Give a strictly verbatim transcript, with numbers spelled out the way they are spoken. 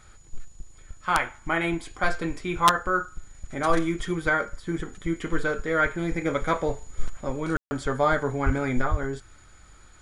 Hi, my name's Preston T. Harper, and all YouTubers out, YouTubers out there, I can only think of a couple, a winner and Survivor who won a million dollars.